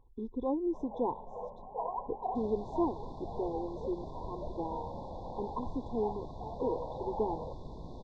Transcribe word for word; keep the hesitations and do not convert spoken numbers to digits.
He could only suggest that he himself would go and see Mister Canterville and ascertain if it was there.